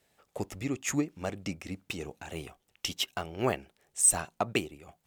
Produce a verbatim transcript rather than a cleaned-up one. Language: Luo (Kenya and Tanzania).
Koth biro chwe mar digri piero ariyo tich ang'wen saa abirio